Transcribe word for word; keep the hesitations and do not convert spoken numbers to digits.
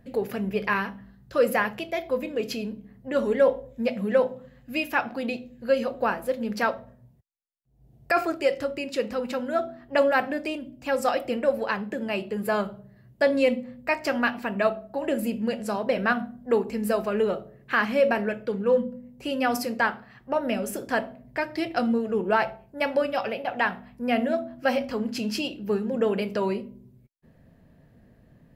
Cổ phần Việt Á, thổi giá kit test Covid mười chín, đưa hối lộ, nhận hối lộ, vi phạm quy định gây hậu quả rất nghiêm trọng. Các phương tiện thông tin truyền thông trong nước đồng loạt đưa tin theo dõi tiến độ vụ án từng ngày từng giờ. Tất nhiên, các trang mạng phản động cũng được dịp mượn gió bẻ măng, đổ thêm dầu vào lửa, hả hê bàn luận tùm lum, thi nhau xuyên tạc, bóp méo sự thật, các thuyết âm mưu đủ loại nhằm bôi nhọ lãnh đạo Đảng, Nhà nước và hệ thống chính trị với mưu đồ đen tối.